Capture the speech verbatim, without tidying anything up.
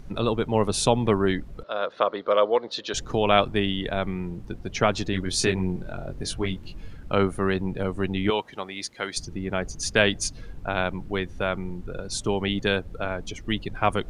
a little bit more of a somber route, uh, Fabi, but I wanted to just call out the um, the, the tragedy we've seen uh, this week over in over in New York and on the east coast of the United States, um, with um, the Storm Ida uh, just wreaking havoc